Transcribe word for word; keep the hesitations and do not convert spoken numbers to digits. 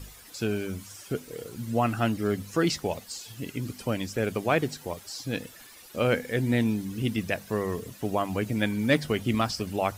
to one hundred free squats in between instead of the weighted squats. Uh, and then he did that for for one week, and then the next week he must have like